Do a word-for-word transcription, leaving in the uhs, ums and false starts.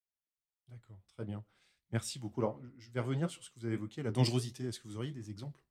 D'accord, très bien. Merci beaucoup. Alors, je vais revenir sur ce que vous avez évoqué, la dangerosité. Est-ce que vous auriez des exemples?